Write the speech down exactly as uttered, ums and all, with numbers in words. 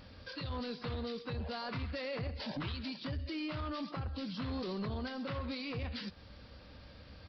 Sono senza di te, mi dicesti io non parto, giuro non andrò via.